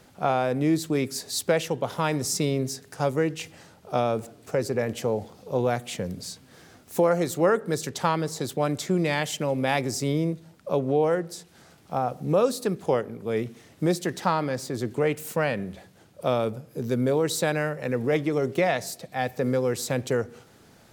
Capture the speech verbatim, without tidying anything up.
uh, Newsweek's special behind-the-scenes coverage of presidential elections. For his work, Mister Thomas has won two National Magazine Awards. Uh, most importantly, Mister Thomas is a great friend of the Miller Center and a regular guest at the Miller Center